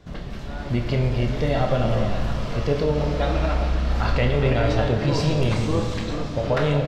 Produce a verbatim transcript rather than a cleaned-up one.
bikin kita apa namanya, kita tuh ah kayaknya udah nggak satu visi nih gitu. Pokoknya